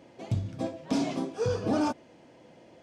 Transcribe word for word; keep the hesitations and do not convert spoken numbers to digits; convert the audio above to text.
When I